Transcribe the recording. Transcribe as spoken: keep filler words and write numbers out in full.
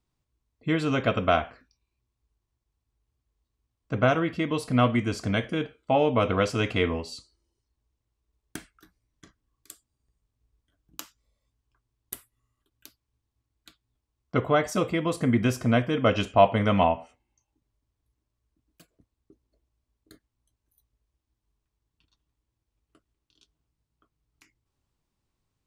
Here's a look at the back. The battery cables can now be disconnected, followed by the rest of the cables. The coaxial cables can be disconnected by just popping them off.